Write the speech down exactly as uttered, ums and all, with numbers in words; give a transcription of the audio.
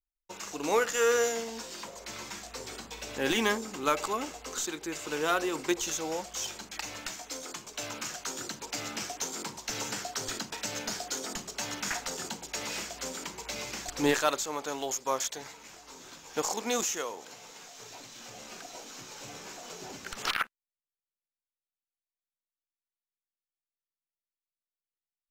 Goedemorgen. Eline, Lacroix, geselecteerd voor de radio Bitches Awards. Meer gaat het zo meteen losbarsten. Een goed nieuws show.